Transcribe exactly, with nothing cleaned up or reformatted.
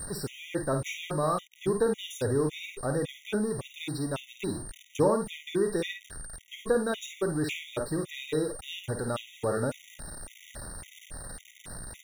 ટંકારમાં newton કર્યો અને ન્યૂટનની ભાતીજીના John હેડ્વિગે ન્યૂટનના જીવન વિશે લખ્યું તે ઘટનાનું વર્ણન